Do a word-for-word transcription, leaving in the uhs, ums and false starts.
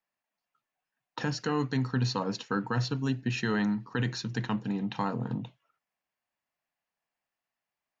Tesco have been criticised for aggressively pursuing critics of the company in Thailand.